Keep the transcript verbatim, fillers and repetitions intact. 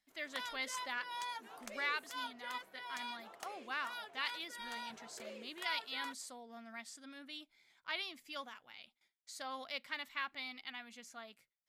If there's a twist that grabs me enough that I'm like, oh wow, that is really interesting. Maybe I am sold on the rest of the movie. I didn't feel that way. So it kind of happened and I was just like,